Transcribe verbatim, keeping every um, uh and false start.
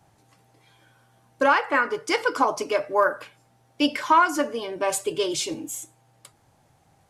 But I found it difficult to get work because of the investigations.